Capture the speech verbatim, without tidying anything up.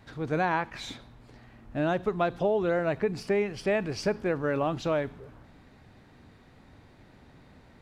with an axe, and I put my pole there, and I couldn't stay, stand to sit there very long, so I